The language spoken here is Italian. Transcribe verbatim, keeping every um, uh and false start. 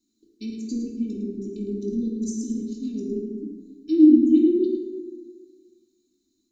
Hector Elliott e Maria Cristina Hardwick hanno entrambi